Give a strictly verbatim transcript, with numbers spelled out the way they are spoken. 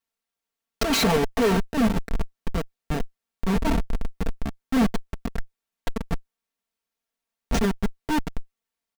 这首对应